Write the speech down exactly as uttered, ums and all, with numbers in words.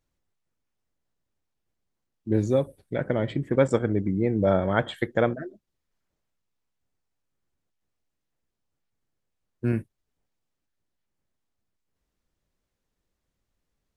بالظبط، لا كانوا عايشين في بزغ الليبيين، ما ما عادش في الكلام ده. مم.